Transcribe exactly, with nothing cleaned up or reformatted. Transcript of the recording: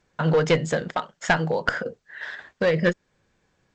上过健身房，上过课，对，可是